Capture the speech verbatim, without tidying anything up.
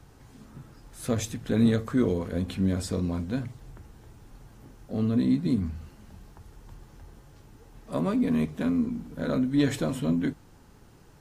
Saç diplerini yakıyor o, yani kimyasal madde. Onları iyi değil. Ama genellikle herhalde bir yaştan sonra dök